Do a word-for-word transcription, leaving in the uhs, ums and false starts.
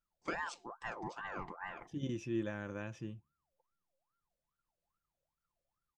Sí, sí, la verdad, sí.